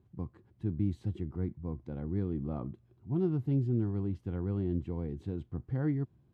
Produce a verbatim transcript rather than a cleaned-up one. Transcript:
book to be such a great book that I really loved. One of the things in the release that I really enjoy, it says, prepare your